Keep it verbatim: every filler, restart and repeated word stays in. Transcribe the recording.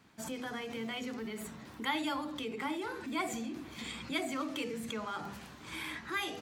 していただいて大丈夫です。外野 OK で、外野ヤジヤジ OK です今日は。はい、